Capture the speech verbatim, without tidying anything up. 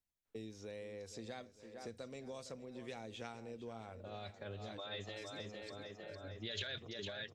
Pois é, você já, você também gosta muito de viajar, né, Eduardo? Ah, cara, demais, é, demais, demais, demais. Viajar é bom demais.